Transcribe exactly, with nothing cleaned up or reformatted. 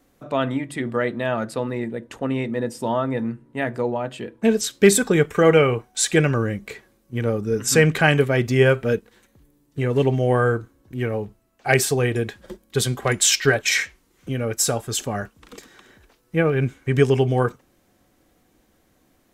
up on YouTube right now. It's only like twenty-eight minutes long, and yeah, go watch it. And it's basically a proto Skinamarink. You know, the mm-hmm. same kind of idea, but you know, a little more, you know, isolated. Doesn't quite stretch, you know, itself as far. You know, and maybe a little more